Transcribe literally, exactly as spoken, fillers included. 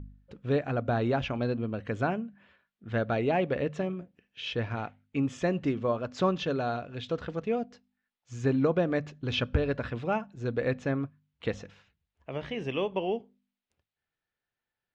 ועל הבעיה שעומדת במרכזן, והבעיה היא בעצם שהאינסנטיב או הרצון של הרשתות חברתיות זה לא באמת לשפר את החברה, זה בעצם כסף. אבל אחי, זה לא ברור?